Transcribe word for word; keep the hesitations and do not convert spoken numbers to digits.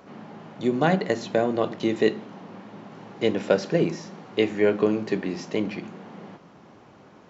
You might as well not give it in the first place, if you're going to be stingy.